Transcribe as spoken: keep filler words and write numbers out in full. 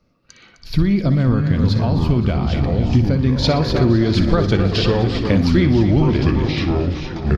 Three Americans also died defending South Korea's president, and three were wounded.